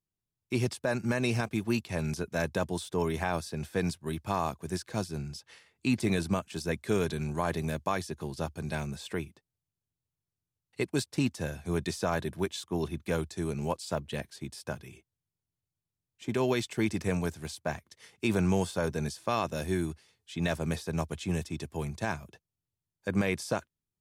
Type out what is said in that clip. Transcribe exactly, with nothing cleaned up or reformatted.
He had spent many happy weekends at their double-storey house in Finsbury Park with his cousins, eating as much as they could and riding their bicycles up and down the street. It was Tita who had decided which school he'd go to and what subjects he'd study. She'd always treated him with respect, even more so than his father, who, she never missed an opportunity to point out, had made such